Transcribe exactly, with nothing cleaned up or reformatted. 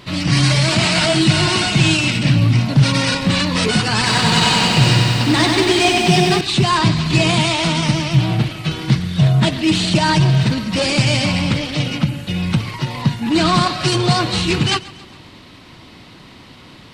Днем и ночью